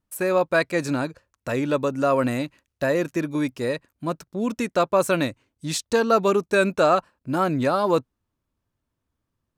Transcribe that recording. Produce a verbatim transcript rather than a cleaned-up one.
ಸೇವಾ ಪ್ಯಾಕೇಜನಾಗ್ ತೈಲ ಬದ್ಲಾವಣೆ, ಟೈರ್ ತಿರ್ಗುವಿಕೆ ಮತ್ ಪೂರ್ತಿ ತಪಾಸಣೆ ಇಷ್ಟೆಲ್ಲಾ ಬರುತ್ತೆ ಅಂತ ನಾನ್ ಯಾವತ್ತೂ.